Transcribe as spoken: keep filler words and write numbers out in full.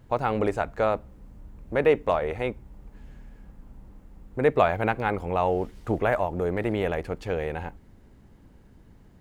เพราะทางบริษัทก็ไม่ได้ปล่อยให้ไม่ได้ปล่อยให้พนักงานของเราถูกไล่ออกโดยไม่ได้มีอะไรชดเชยนะฮะ